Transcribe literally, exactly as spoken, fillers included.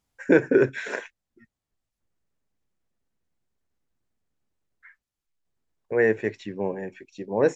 Oui, effectivement, oui, effectivement. Ouais,